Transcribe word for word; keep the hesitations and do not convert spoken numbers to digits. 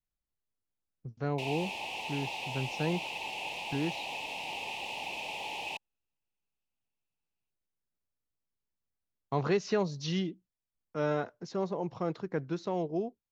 vingt euros plus vingt-cinq plus En vrai, si on se dit, euh, si on, on prend un truc à deux cents euros,